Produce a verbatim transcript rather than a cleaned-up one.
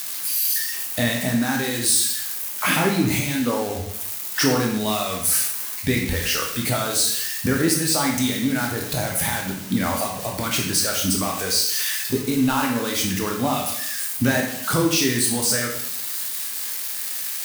And, and that is, how do you handle Jordan Love big picture? Because there is this idea, you and I have had, you know, a, a bunch of discussions about this, in, not in relation to Jordan Love, that coaches will say,